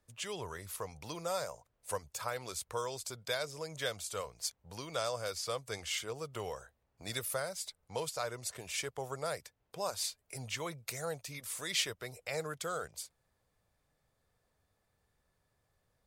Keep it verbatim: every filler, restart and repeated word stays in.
Jewelry from Blue Nile. From timeless pearls to dazzling gemstones, Blue Nile has something she'll adore. Need it fast? Most items can ship overnight. Plus, enjoy guaranteed free shipping and returns.